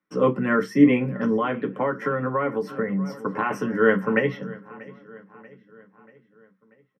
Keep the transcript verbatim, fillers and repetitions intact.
open-air seating and live departure and arrival screens for passenger information.